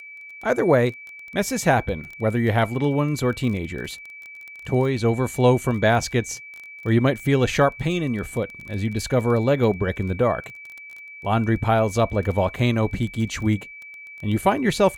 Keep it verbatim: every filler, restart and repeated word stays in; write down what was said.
Either way, messes happen, whether you have little ones or teenagers. Toys overflow from baskets, or you might feel a sharp pain in your foot as you discover a Lego brick in the dark. Laundry piles up like a volcano peak each week, and you find yourself